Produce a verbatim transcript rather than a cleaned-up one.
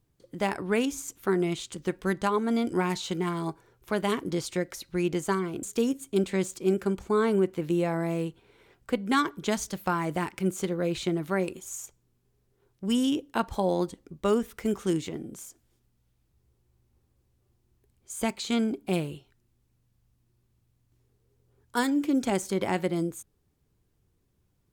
that race furnished the predominant rationale for that district's redesign. States' interest in complying with the V R A could not justify that consideration of race. We uphold both conclusions. Section A. Uncontested evidence.